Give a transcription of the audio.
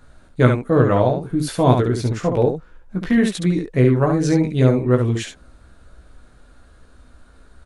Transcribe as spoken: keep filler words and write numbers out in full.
Young Erdal, whose father is in trouble, appears to be a rising young revolution.